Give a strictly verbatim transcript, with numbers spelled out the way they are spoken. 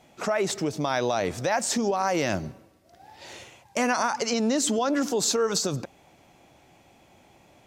Christ with my life. That's who I am. And I, in this wonderful service of